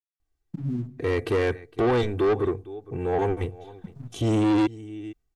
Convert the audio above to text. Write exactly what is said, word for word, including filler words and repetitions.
Uhum. é, que é Pô em dobro o nome, que